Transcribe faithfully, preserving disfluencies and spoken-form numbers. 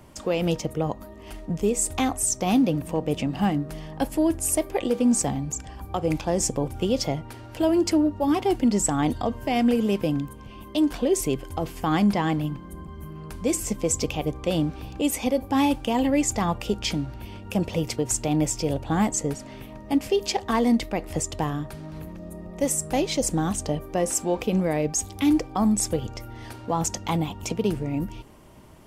square metre block. This outstanding four-bedroom home affords separate living zones of enclosable theatre flowing to a wide-open design of family living, inclusive of fine dining. This sophisticated theme is headed by a gallery-style kitchen, complete with stainless steel appliances and feature island breakfast bar. The spacious master boasts walk-in robes and ensuite, whilst an activity room